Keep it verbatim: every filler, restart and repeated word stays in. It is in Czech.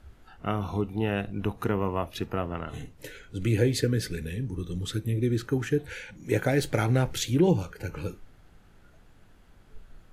hodně dokrvava připravené. Zbíhají se mi sliny, budu to muset někdy vyzkoušet. Jaká je správná příloha k takhle